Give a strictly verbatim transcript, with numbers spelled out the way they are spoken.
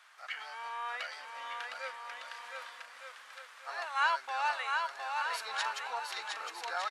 Olha lá o pólen. Olha lá o pólen.